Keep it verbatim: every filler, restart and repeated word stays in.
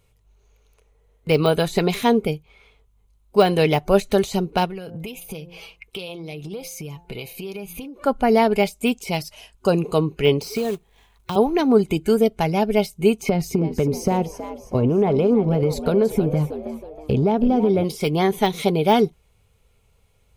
De modo semejante, cuando el apóstol San Pablo dice que en la Iglesia prefiere cinco palabras dichas con comprensión a una multitud de palabras dichas sin pensar o en una lengua desconocida, él habla de la enseñanza en general,